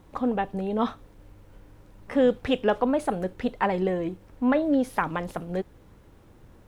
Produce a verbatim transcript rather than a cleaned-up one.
คนแบบนี้เนาะคือผิดแล้วก็ไม่สำนึกผิดอะไรเลยไม่มีสามัญสำนึก